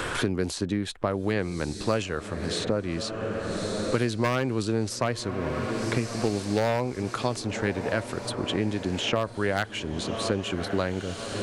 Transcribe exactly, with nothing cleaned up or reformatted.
and been seduced by whim and pleasure from his studies, but his mind was an incisive one, capable of long and concentrated efforts which ended in sharp reactions of sensuous languor.